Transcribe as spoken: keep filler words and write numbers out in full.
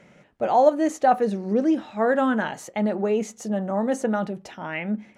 But all of this stuff is really hard on us, and it wastes an enormous amount of time